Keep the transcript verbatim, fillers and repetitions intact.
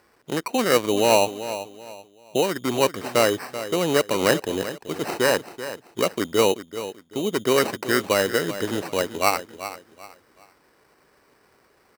In the corner of the wall, or to be more precise, filling up a length in it, was a shed, roughly built, but with a door secured by a very businesslike lock.